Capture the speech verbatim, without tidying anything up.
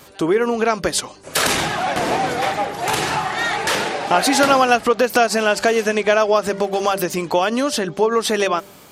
tuvieron un gran peso. Así sonaban las protestas en las calles de Nicaragua hace poco más de cinco años. El pueblo se levantó.